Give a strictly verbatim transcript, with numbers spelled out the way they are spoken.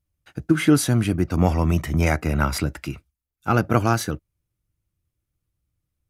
Tušil jsem, že by to mohlo mít nějaké následky, ale prohlásil.